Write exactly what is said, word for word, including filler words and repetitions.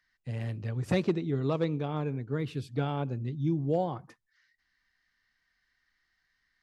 And uh, we thank you that you're a loving God and a gracious God, and that you want